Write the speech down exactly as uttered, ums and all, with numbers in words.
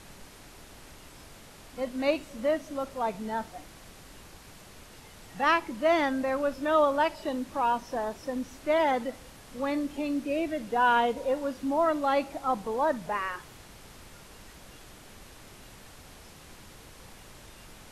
It makes this look like nothing. Back then, there was no election process. Instead, when King David died, it was more like a bloodbath.